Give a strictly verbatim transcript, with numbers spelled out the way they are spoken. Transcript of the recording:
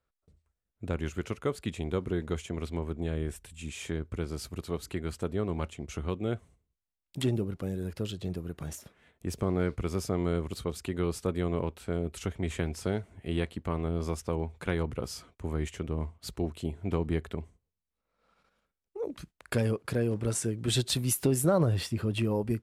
Dariusz Wieczorkowski, dzień dobry. Gościem rozmowy dnia jest dziś prezes wrocławskiego stadionu Marcin Przychodny. Dzień dobry panie redaktorze, dzień dobry państwu. Jest pan prezesem wrocławskiego stadionu od trzech miesięcy. Jaki pan zastał krajobraz po wejściu do spółki, do obiektu? No, kraj, krajobraz, jakby rzeczywistość znana, jeśli chodzi o obiekt,